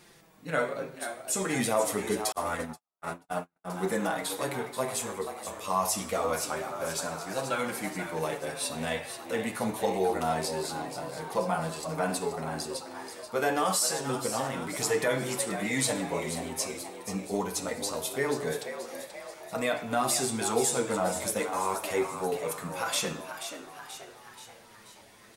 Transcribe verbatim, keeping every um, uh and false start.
you know, a, somebody who's out for a good time, and, and, and within that, it's like a, like a sort of a, a party goer type of personality. Because I've known a few people like this, and they, they become club organisers, and, and club managers and event organisers. But their narcissism is benign because they don't need to abuse anybody in, to, in order to make themselves feel good. And the narcissism is also benign because they are capable of compassion.